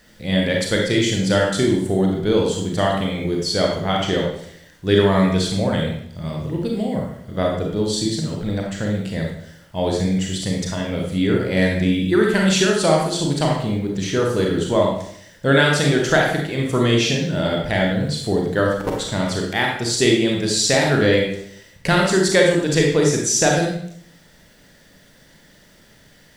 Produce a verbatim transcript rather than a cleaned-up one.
And expectations are, too, for the Bills. We'll be talking with Sal Capaccio later on this morning uh, a little bit more about the Bills season, opening up training camp. Always an interesting time of year. And the Erie County Sheriff's Office will be talking with the sheriff later as well. They're announcing their traffic information uh, patterns for the Garth Brooks concert at the stadium this Saturday. Concert scheduled to take place at seven